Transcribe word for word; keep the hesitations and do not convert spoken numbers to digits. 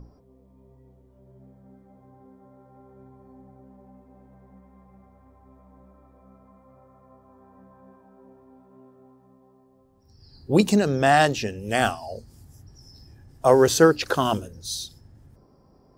We can imagine now a research commons